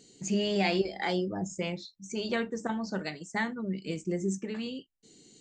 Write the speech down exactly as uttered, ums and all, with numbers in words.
Sí, ahí, ahí va a ser. Sí, ya ahorita estamos organizando, es, les escribí